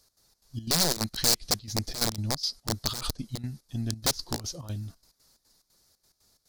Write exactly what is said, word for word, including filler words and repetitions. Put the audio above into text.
Leon prägte diesen Terminus und brachte ihn in den Diskurs ein.